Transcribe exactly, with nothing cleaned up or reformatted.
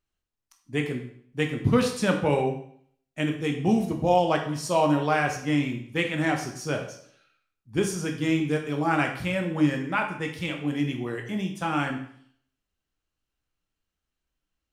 They can they can push tempo, and if they move the ball like we saw in their last game, they can have success. This is a game that Illini can win. Not that they can't win anywhere. Anytime